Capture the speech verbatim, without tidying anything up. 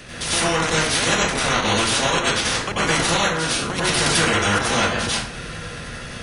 For Thanksgiving travel is loaded, many flyers reconsider their plans.